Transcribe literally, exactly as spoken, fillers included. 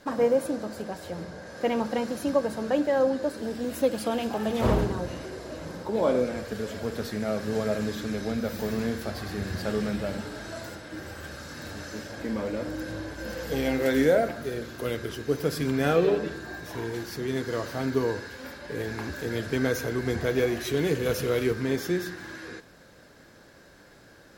De desintoxicación. Tenemos treinta y cinco que son veinte de adultos y quince que son en convenio con INAU. ¿Cómo valoran este presupuesto asignado que hubo a la rendición de cuentas con un énfasis en salud mental? ¿Quién va a hablar? Eh, en realidad, eh, con el presupuesto asignado se, se viene trabajando en, en el tema de salud mental y adicciones desde hace varios meses.